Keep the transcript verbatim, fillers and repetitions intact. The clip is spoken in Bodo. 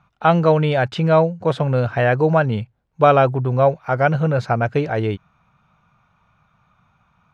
आं गावनि आथिङाव गसंनो हायागौमानि बाला गुदुङाव आगान होनो सानाखै आयै।